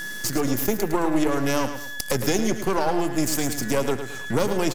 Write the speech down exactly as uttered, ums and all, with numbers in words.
ago, you think of where we are now, and then you put all of these things together. Revelation